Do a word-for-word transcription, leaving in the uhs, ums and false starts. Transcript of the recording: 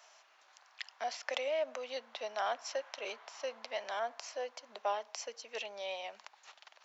а скорее будет двенадцать тридцать двенадцать двадцать вернее